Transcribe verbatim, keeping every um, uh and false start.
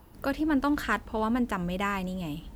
ก็ที่มันต้องคัดเพราะว่ามันจำไม่ได้นี่ไง